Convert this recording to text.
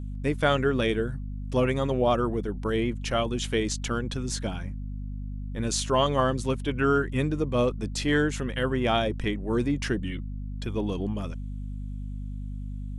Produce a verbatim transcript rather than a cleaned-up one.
They found her later, floating on the water with her brave, childish face turned to the sky. And as strong arms lifted her into the boat, the tears from every eye paid worthy tribute to the little mother.